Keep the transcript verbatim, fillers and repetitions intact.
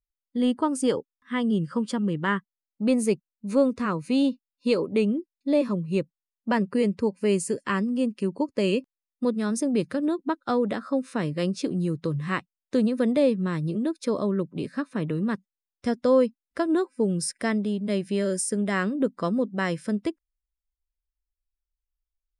Lý Quang Diệu, hai nghìn không trăm mười ba. Biên dịch, Vương Thảo Vi, hiệu đính, Lê Hồng Hiệp. Bản quyền thuộc về dự án nghiên cứu quốc tế. Một nhóm riêng biệt các nước Bắc Âu đã không phải gánh chịu nhiều tổn hại từ những vấn đề mà những nước châu Âu lục địa khác phải đối mặt. Theo tôi, các nước vùng Scandinavia xứng đáng được có một bài phân tích